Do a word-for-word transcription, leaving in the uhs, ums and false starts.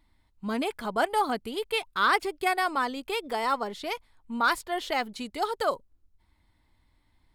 મને ખબર નહોતી કે આ જગ્યાના માલિકે ગયા વર્ષે માસ્ટરશેફ જીત્યો હતો!